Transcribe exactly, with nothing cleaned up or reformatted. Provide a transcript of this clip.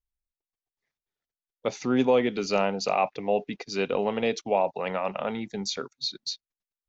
A three-legged design is optimal because it eliminates wobbling on uneven surfaces.